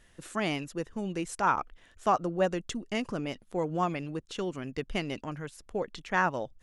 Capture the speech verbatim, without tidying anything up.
Friends with whom they stopped thought the weather too inclement for a woman with children dependent on her support to travel.